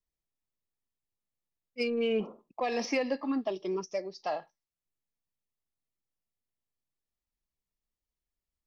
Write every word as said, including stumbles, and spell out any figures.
¿Y cuál ha sido el documental que más te ha gustado?